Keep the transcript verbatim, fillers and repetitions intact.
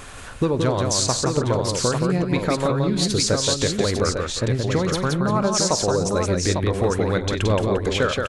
Little John suffered the most, for he had become unused to such stiff labor, and his joints were not as supple as they had been before he went to dwell with the sheriff.